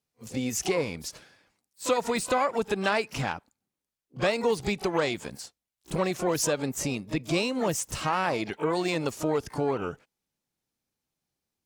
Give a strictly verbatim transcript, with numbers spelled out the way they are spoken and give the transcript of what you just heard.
of these games. So if we start with the nightcap, Bengals beat the Ravens twenty-four seventeen. The game was tied early in the fourth quarter.